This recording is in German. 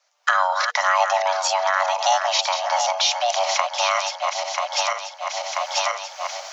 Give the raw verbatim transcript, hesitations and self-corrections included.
Auch dreidimensionale Gegenstände sind spiegelverkehrt.